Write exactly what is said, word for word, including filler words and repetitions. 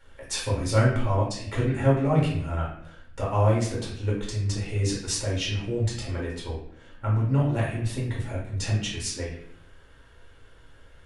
Yet for his own part he couldn't help liking her. The eyes that had looked into his at the station haunted him a little, and would not let him think of her contemptuously.